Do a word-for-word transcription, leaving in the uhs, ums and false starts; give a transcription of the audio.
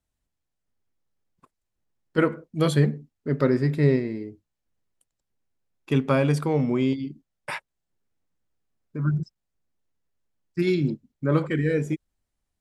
Pero no sé, me parece que, que el pádel es como muy... Sí, no lo quería decir.